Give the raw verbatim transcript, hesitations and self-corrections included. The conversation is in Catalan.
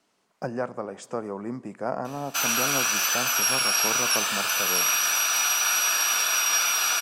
Al llarg de la història olímpica han anat canviant les distàncies a recórrer pels marxadors.